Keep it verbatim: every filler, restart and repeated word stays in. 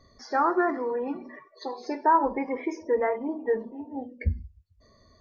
Ancien Halloween s'en sépare au bénéfice de la ville de Munich.